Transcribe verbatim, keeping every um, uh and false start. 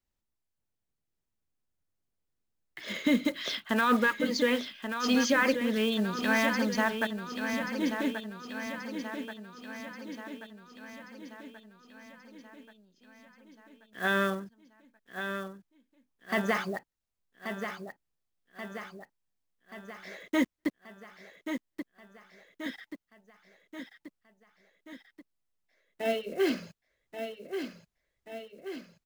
هنقعد بقى كل شويه هنقعد شيلي بقى كل شعرك شويه مضايقني هنقعد شويه عشان مش عارفه شويه عشان مش عارفه شويه عشان مش عارفه شويه عشان مش عارفه شويه عشان مش عارفه شويه عشان مش عارفه شويه عشان مش عارفه اه اه هتزحلق هتزحلق هتزحلق هتزحلق هتزحلق هتزحلق هتزحلق هتزحلق. ايوه ايوه ايوه